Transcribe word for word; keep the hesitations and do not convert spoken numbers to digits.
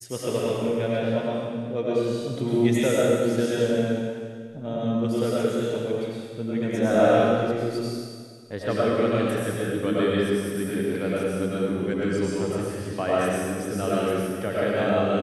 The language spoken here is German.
was wir doch gerne machen, glaube ich. Und du gehst halt ein bisschen, äh, wirst halt plötzlich verrückt, wenn du die ganze Zeit bist. Ich glaube, irgendwann ist es überlebenswichtig, wenn du so tatsächlich weißt, das Szenario ist gar keine Ahnung.